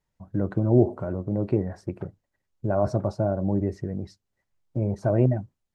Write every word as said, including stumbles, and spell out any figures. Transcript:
lo que uno busca, lo que uno quiere, así que la vas a pasar muy bien si venís. Eh, Sabrina,